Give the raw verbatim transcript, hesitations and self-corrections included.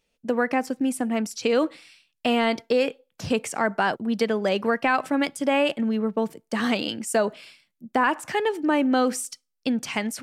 the workouts with me sometimes too, and it kicks our butt. We did a leg workout from it today and we were both dying. So that's kind of my most intense